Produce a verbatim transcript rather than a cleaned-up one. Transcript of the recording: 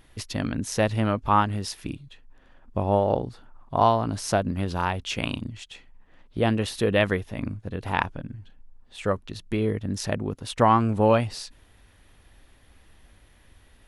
raised him and set him upon his feet. Behold, all on a sudden his eye changed. He understood everything that had happened, stroked his beard, and said with a strong voice,